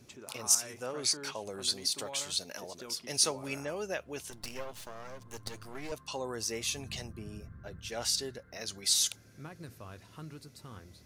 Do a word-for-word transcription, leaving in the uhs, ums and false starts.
and see those colors and structures and elements. And so we know that with the D L five, the degree of polarization can be adjusted as we magnified hundreds of times.